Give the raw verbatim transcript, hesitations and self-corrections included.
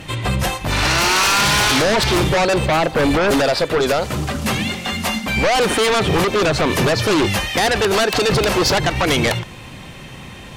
Most important part வந்து இந்த ரசப்பொடி தான். World famous Udupi rasam, just for you. Carrot இது மாதிரி சின்ன சின்ன பீஸாக கட் பண்ணிங்க.